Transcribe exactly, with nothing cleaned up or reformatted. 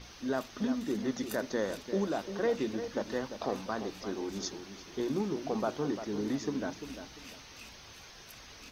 La plume de l'éducateur ou la craie de l'éducateur combat le terrorisme. Et nous, nous combattons le terrorisme dans